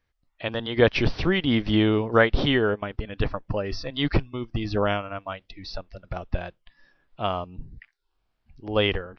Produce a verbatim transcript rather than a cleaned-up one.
And then you got your three D view right here. It might be in a different place. And you can move these around, and I might do something about that um, later.